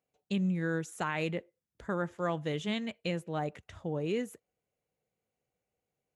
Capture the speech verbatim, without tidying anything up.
in your side peripheral vision is like toys